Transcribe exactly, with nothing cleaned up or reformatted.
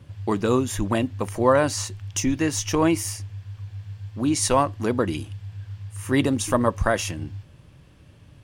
or those who went before us to this choice, we sought liberty, freedoms from oppression,